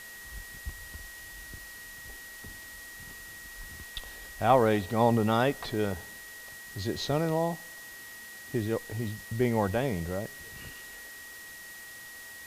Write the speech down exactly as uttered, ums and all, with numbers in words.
Al Ray's gone tonight to, is it son-in-law? He's, he's being ordained, right?